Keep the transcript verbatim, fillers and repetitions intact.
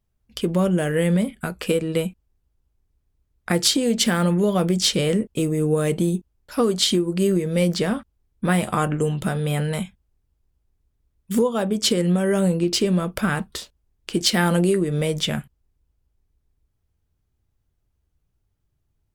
ki bot lareme akele. Aci ocano buk abicel i wi wadi ka ocibogi i wi meja ma i ot lum pa mine. Buk abicel ma rangigi tye mapat kicanogi i wi meja.